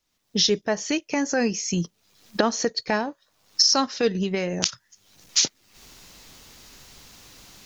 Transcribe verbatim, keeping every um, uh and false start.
J'ai passé quinze ans ici, dans cette cave, sans feu l'hiver.